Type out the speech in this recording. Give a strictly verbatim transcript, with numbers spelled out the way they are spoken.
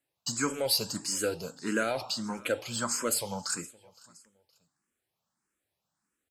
Si durement cet épisode, et la harpe y manqua plusieurs fois son entrée.